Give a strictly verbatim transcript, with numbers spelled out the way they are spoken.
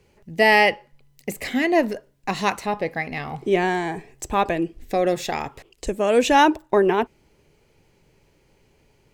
that is kind of a hot topic right now. Yeah, it's popping. Photoshop. To Photoshop or not?